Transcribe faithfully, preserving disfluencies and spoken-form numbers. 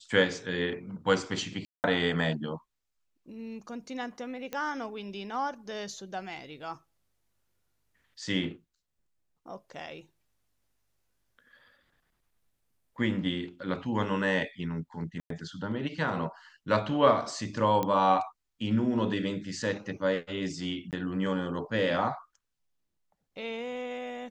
Cioè, eh, puoi specificare meglio? Mm, continente americano, quindi Nord e Sud America. Sì, Ok. quindi la tua non è in un continente sudamericano, la tua si trova in uno dei ventisette paesi dell'Unione Europea. E